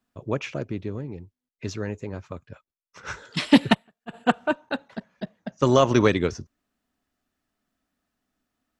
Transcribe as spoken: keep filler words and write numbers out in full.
what should I be doing? And is there anything I fucked up? It's a lovely way to go through.